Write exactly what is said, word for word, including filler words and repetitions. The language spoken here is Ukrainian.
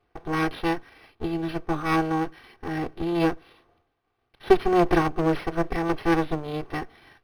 плаче, і дуже погано, і що зі мною трапилося, ви прямо це розумієте.